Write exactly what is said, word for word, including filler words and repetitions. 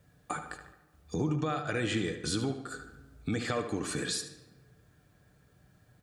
Tak. Hudba, režie, zvuk Michal Kurfiřt.